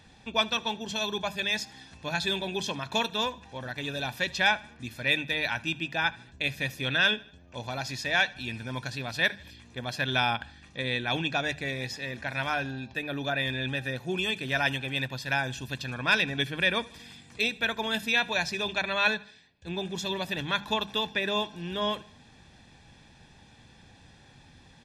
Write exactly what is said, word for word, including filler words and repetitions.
En cuanto al concurso de agrupaciones, pues ha sido un concurso más corto, por aquello de la fecha, diferente, atípica, excepcional, ojalá así sea, y entendemos que así va a ser, que va a ser la, eh, la única vez que el carnaval tenga lugar en el mes de junio, y que ya el año que viene pues será en su fecha normal, enero y febrero, y, pero como decía, pues ha sido un carnaval, un concurso de agrupaciones más corto, pero no...